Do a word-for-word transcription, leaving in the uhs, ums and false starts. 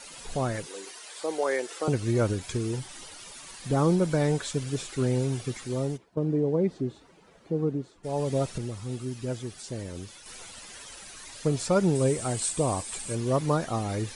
quietly, some way in front of the other two, down the banks of the stream which runs from the oasis till it is swallowed up in the hungry desert sands, when suddenly I stopped and rubbed my eyes